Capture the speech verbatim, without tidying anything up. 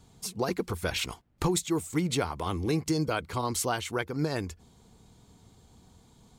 like a professional. Post your free job on linkedin dot com slash recommend